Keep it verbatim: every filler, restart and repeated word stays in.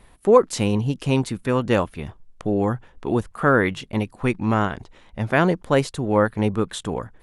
fourteen, he came to Philadelphia, poor, but with courage and a quick mind, and found a place to work in a bookstore.